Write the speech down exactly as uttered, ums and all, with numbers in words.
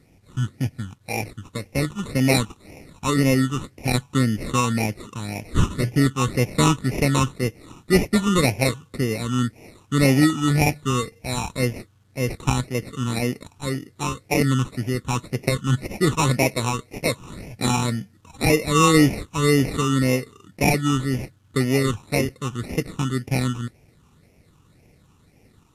Awesome. Thank you so much. Uh, you know, you just packed in so much uh, for people, so thank you so much for just speaking to the heart, too. I mean, you know, we, we have to, uh, as, as Catholics, you know, I, I, I, our ministry here talks to departments about the heart. So, um, I, I always, I always say, you know, God uses the word heart over six hundred times in